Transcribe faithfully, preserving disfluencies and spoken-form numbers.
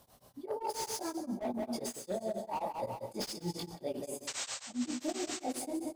You were someone to serve at a distant place, and became a